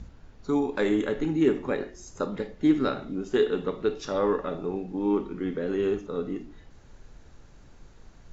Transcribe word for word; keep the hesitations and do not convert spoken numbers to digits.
So I, I think this is quite subjective lah. You said adopted child are no good, rebellious, all this.